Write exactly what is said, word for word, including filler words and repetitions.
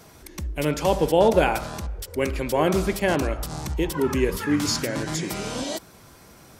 And on top of all that, when combined with the camera, it will be a three D scanner too.